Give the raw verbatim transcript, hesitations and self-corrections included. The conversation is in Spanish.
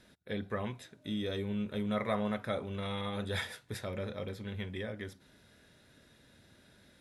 el prompt y hay un, hay una rama, una, ca- una ya, pues ahora, ahora es una ingeniería que es